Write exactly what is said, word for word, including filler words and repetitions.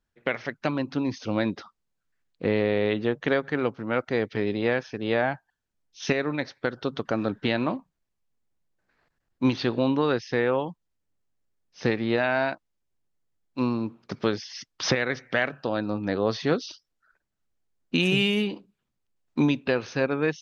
perfectamente un instrumento. Eh, yo creo que lo primero que pediría sería ser un experto tocando el piano. Mi segundo deseo sería, mm, pues, ser experto en los negocios. Sí, Y mi tercer deseo